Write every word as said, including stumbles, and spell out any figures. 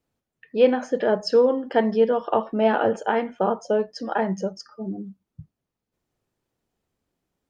Je nach Situation kann jedoch auch mehr als ein Fahrzeug zum Einsatz kommen.